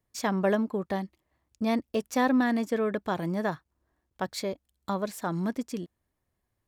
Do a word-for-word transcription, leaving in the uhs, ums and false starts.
ശമ്പളം കൂട്ടാൻ ഞാൻ എച്ച്.ആർ. മാനേജരോട് പറഞ്ഞതാ, പക്ഷെ അവർ സമ്മതിച്ചില്ല.